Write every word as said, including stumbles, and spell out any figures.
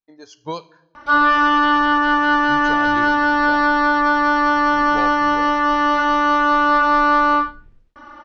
in this book. You try doing it.